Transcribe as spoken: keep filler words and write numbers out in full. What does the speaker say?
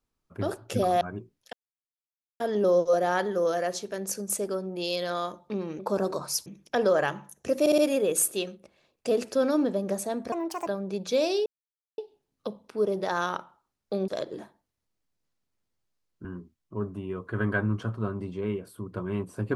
Ok, Pensiamo magari. allora, allora, ci penso un secondino. Mm, ancora gospel. Allora, preferiresti che il tuo nome venga sempre annunciato da un D J oppure da un hotel? Mm, oddio, che venga annunciato da un D J, assolutamente. Sai che